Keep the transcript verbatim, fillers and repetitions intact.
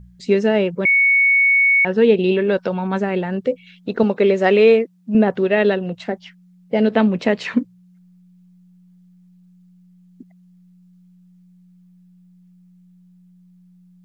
juiciosa de, bueno, y el hilo lo toma más adelante y como que le sale natural al muchacho, ya no tan muchacho.